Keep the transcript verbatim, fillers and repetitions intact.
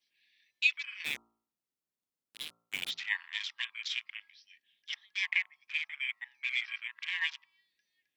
Best here is written synonymously.